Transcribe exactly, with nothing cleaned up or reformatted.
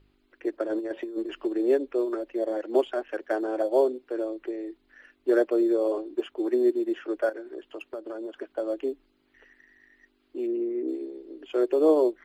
que para mí ha sido un descubrimiento, una tierra hermosa, cercana a Aragón, pero que yo la he podido descubrir y disfrutar estos cuatro años que he estado aquí. Y sobre todo